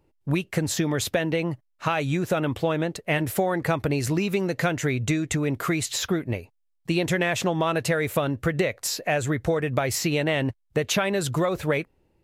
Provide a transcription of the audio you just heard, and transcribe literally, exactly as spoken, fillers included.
weak consumer spending, high youth unemployment, and foreign companies leaving the country due to increased scrutiny. The International Monetary Fund predicts, as reported by C N N, that China's growth rate